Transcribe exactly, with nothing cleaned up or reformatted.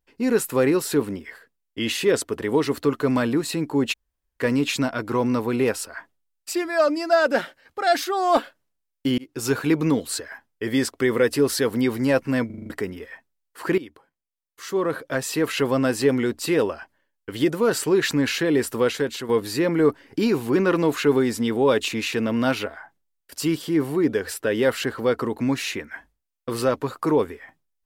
и растворился в них. Исчез, потревожив только малюсенькую часть конечно огромного леса. «Семён, не надо! Прошу!» И захлебнулся. Визг превратился в невнятное бульканье, в хрип, в шорох осевшего на землю тела, в едва слышный шелест вошедшего в землю и вынырнувшего из него очищенным ножа, в тихий выдох стоявших вокруг мужчин, в запах крови.